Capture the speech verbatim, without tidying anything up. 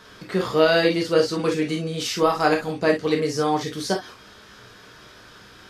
Écureuils, les oiseaux, moi je veux des nichoirs à la campagne pour les mésanges et tout ça.